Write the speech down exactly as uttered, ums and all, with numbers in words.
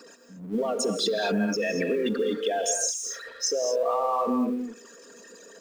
lots of gems and really great guests. So um,